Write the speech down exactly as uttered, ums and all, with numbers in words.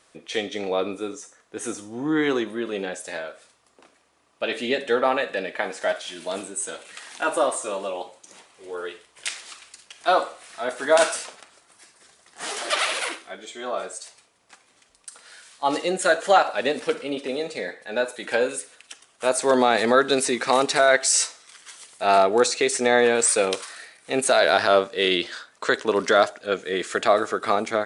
changing lenses. This is really, really nice to have. But if you get dirt on it, then it kind of scratches your lenses, so that's also a little worry. Oh, I forgot. I just realized. On the inside flap, I didn't put anything in here, and that's because that's where my emergency contacts, uh, worst case scenario. So inside I have a quick little draft of a photographer contract.